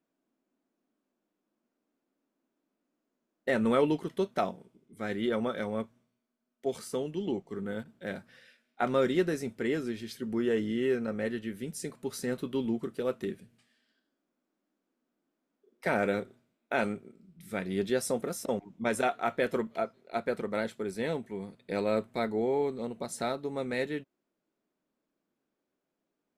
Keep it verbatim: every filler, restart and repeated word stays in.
É, não é o lucro total. Varia, é uma, é uma porção do lucro, né? É. A maioria das empresas distribui aí na média de vinte e cinco por cento do lucro que ela teve. Cara, ah, varia de ação para ação. Mas a, a, Petro, a, a Petrobras, por exemplo, ela pagou no ano passado uma média.